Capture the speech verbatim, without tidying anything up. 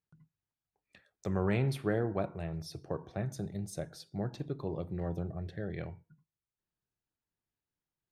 The moraine's rare wetlands support plants and insects more typical of northern Ontario.